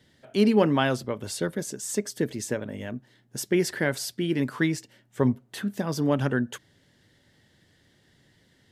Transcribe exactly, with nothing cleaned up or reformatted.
eighty-one miles above the surface at six fifty-seven a m, the spacecraft's speed increased from two thousand one hundred